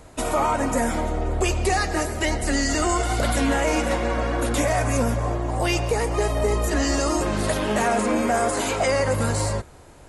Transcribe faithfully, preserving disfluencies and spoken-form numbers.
Falling down, we got nothing to lose, but tonight we carry on. We got nothing to lose, a thousand miles ahead of us.